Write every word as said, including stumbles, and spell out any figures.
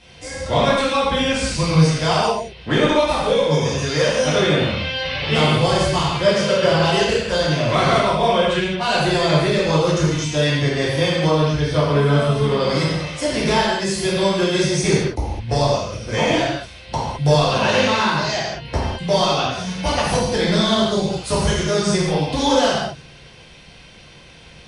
Comandante Lopes. Fundo musical. O hino do Botafogo. Beleza? Cadê o hino? E a voz marcante da Bela Maria Betânia. Vai, vai, uma boa noite. Maravilha, maravilha. Boa noite, ouvinte da M P B F M. Boa noite, pessoal, para o nosso Futebol da Manhã. Sempre ligado nesse fenômeno desse si. Bola. É. Bola. Animar. É. Bola. Botafogo treinando, sofrendo desenvoltura.